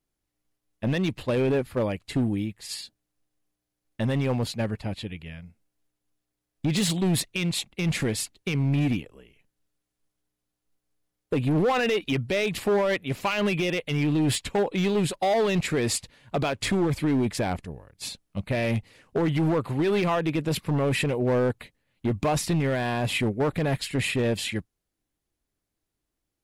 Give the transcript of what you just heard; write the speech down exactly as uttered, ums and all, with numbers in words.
And then you play with it for like two weeks, and then you almost never touch it again. You just lose in- interest immediately. Like, you wanted it, you begged for it, you finally get it, and you lose to- you lose all interest about two or three weeks afterwards, okay? Or you work really hard to get this promotion at work, you're busting your ass, you're working extra shifts, you're